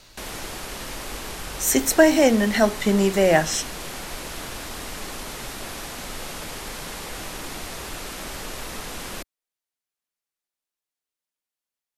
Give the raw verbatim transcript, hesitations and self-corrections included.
Sut mae hyn yn helpu ni ddeall?